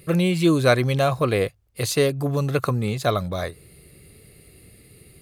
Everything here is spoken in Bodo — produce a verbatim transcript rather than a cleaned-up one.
डक्टरनि जिउ जारिमिना हले एसे गुबुन रोखोमनि जालांबाय।